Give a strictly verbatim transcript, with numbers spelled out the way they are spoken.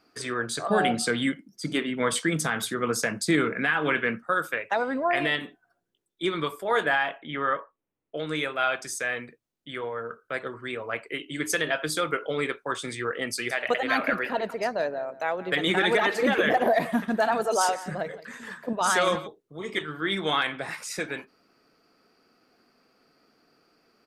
you were supporting, oh. so you to give you more screen time, so you're able to send two, and that would have been perfect. That would have been great. And then even before that, you were only allowed to send your like a reel, like it, you would send an episode, but only the portions you were in, so you had to but edit out everything. But then I could cut it together, though. That would even then you could cut it together. Then I was allowed to like combine. So we could rewind back to the